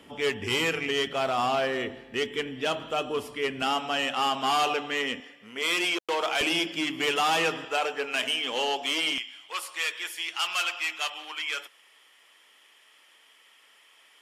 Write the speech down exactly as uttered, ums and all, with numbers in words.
के ढेर लेकर आए, लेकिन जब तक उसके नामे आमाल में मेरी और अली की विलायत दर्ज नहीं होगी, उसके किसी अमल की कबूलियत